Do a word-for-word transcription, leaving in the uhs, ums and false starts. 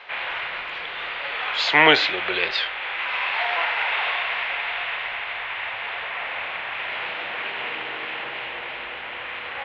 В смысле, блядь?